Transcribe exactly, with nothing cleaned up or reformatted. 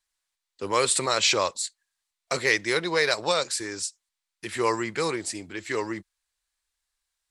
the most amount of shots. Okay, the only way that works is if you're a rebuilding team, but if you're a re-